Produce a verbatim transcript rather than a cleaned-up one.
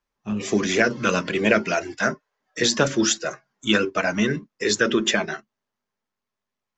El forjat de la primera planta és de fusta i el parament és de totxana.